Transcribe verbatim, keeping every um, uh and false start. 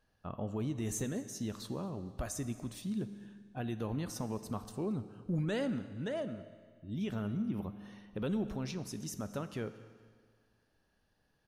envoyer des S M S hier soir, ou passer des coups de fil, aller dormir sans votre smartphone, ou même, même, lire un livre. Eh ben nous, au Point J, on s'est dit ce matin que